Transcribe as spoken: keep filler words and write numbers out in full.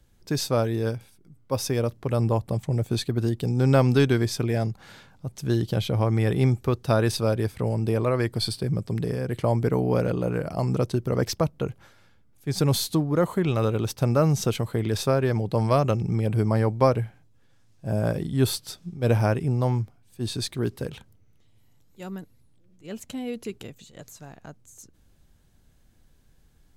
till Sverige baserat på den datan från den fysiska butiken. Nu nämnde ju du visserligen att vi kanske har mer input här i Sverige från delar av ekosystemet, om det är reklambyråer eller andra typer av experter. Finns det några stora skillnader eller tendenser som skiljer Sverige mot omvärlden med hur man jobbar eh, just med det här inom fysisk retail? Ja, men dels kan jag ju tycka i och för sig att, Sverige, att